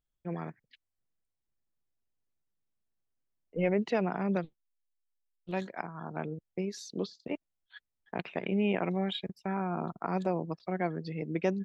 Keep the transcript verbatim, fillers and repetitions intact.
يوم على فكرة. يا بنتي أنا قاعدة لاجئة على الفيس، بصي هتلاقيني أربعة وعشرين ساعة قاعدة وبتفرج على فيديوهات بجد.